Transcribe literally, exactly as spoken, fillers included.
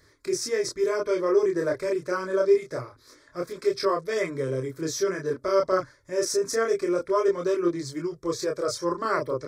che sia ispirato ai valori della carità nella verità. Affinché ciò avvenga, e la riflessione del Papa, è essenziale che l'attuale modello di sviluppo sia trasformato